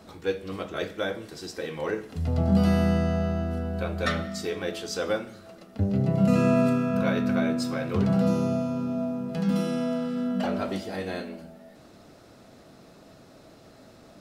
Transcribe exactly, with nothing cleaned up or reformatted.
komplett Nummer gleich bleiben, das ist der E-Moll, dann der C Major sieben, drei drei zwei null, dann habe ich einen